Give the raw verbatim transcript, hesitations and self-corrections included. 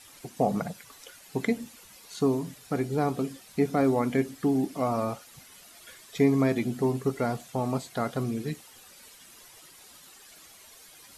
format. Okay, so for example, if I wanted to uh, change my ringtone to Transformers Starter Music,